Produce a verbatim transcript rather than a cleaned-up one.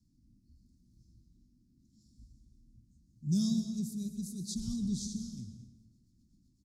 Now, if a, if a child is shy,